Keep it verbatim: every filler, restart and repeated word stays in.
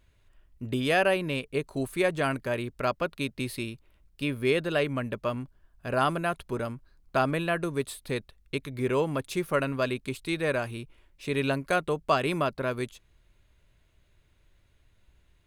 DRI ਨੇ ਇਹ ਖੁਫੀਆ ਜਾਣਕਾਰੀ ਪ੍ਰਾਪਤ ਕੀਤੀ ਸੀ ਕਿ ਵੇਧਲਾਈ ਮੰਡਪਮ, ਰਾਮਨਾਥਪੁਰਮ, ਤਾਮਿਲਨਾਡੂ ਵਿੱਚ ਸਥਿਤ ਇੱਕ ਗਿਰੋਹ ਮੱਛੀ ਫੜਨ ਵਾਲੀ ਕਿਸ਼ਤੀ ਦੇ ਰਾਹੀਂ ਸ੍ਰੀਲੰਕਾ ਤੋਂ ਭਾਰੀ ਮਾਤਰਾ ਵਿੱਚ